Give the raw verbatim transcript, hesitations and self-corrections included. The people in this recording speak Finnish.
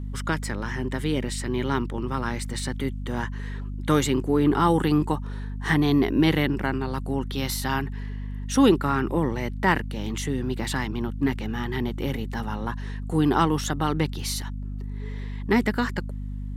katsella häntä vieressäni lampun valaistessa tyttöä, toisin kuin aurinko hänen merenrannalla kulkiessaan, suinkaan olleet tärkein syy, mikä sai minut näkemään hänet eri tavalla kuin alussa Balbekissa. Näitä kahta